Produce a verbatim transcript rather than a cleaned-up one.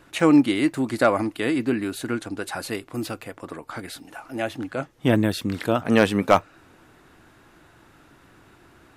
최원기 두 기자와 함께 이들 뉴스를 좀 더 자세히 분석해 보도록 하겠습니다. 안녕하십니까? 예, 안녕하십니까? 안녕하십니까?